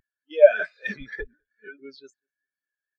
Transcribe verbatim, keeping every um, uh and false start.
Yeah, and then it was just